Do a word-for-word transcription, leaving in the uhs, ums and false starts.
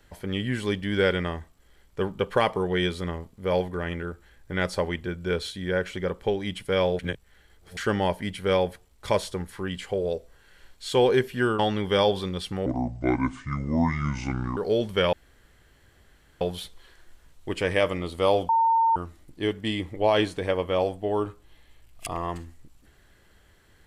And you usually do that in a, the, the proper way is in a valve grinder, and that's how we did this. You actually got to pull each valve, trim off each valve custom for each hole. So if you're all new valves in this motor, but if you were using your old valves, which I have in this valve, it would be wise to have a valve board. Um,